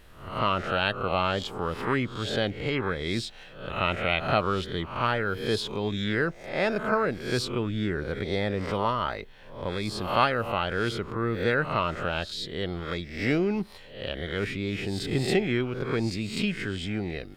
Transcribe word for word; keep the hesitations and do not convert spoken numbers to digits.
contract provides for a three percent pay raise. The contract covers the prior fiscal year and the current fiscal year that began in July. Police and firefighters approved their contracts in late June, and negotiations continue with the Quincy Teachers Union.